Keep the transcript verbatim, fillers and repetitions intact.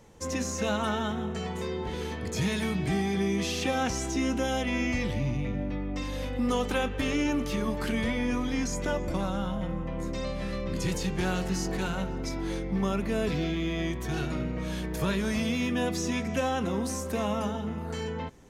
Сад, где любили, счастье дарили, но тропинки укрыл листопад. Где тебя отыскать, Маргарита? Твое имя всегда на устах.